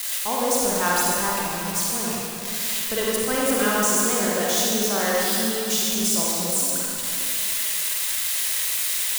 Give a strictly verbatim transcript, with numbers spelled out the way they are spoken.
All this perhaps the packing can explain, but it was plain from Alice's manner that she desired he should consult him in secret.